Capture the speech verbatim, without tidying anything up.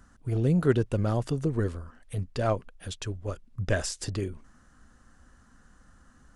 We lingered at the mouth of the river in doubt as to what best to do.